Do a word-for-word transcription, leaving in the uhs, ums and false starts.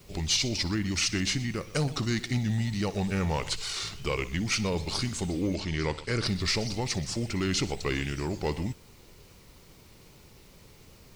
Op een Source Radio Station die daar elke week in de media on air maakt. Daar het nieuws na het begin van de oorlog in Irak erg interessant was om voor te lezen wat wij in Europa doen.